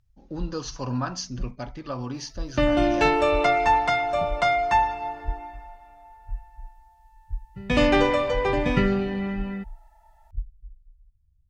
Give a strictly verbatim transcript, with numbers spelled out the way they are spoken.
Un dels formants del Partit Laborista Israelià.